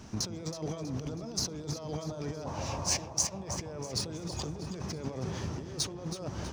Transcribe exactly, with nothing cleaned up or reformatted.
Сол жерде алған білімі, сол жерде алған әлгі сыйлық мектебі бар, сол жерде құрмет мектебі бар. Соларда